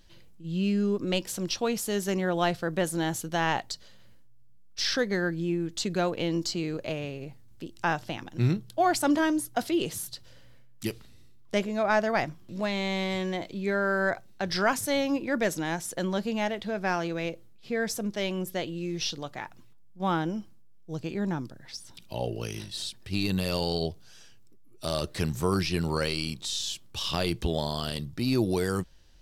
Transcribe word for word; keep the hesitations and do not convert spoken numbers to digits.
you make some choices in your life or business that trigger you to go into a, a famine mm-hmm. or sometimes a feast. Yep. They can go either way. When you're addressing your business and looking at it to evaluate, here are some things that you should look at. One, look at your numbers. Always. P and L, uh, conversion rates, pipeline. Be aware.